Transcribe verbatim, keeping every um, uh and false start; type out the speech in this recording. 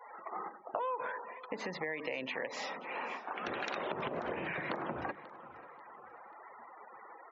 Oh, this is very dangerous.